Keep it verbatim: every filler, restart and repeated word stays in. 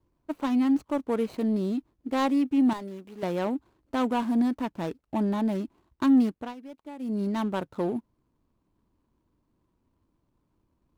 finance कर्प'रेसननि गारि बीमानि बिलाइयाव दावगाहोनो थाखाय अन्नानै आंनि प्राइभेट गारिनि नाम्बारखौ